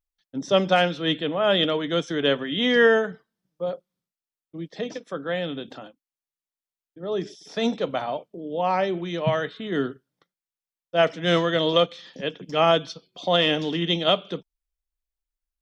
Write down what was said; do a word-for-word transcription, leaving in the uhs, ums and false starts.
And sometimes we can, well, you know, we go through it every year, but we take it for granted at times. We really think about why we are here. This afternoon, we're going to look at God's plan leading up to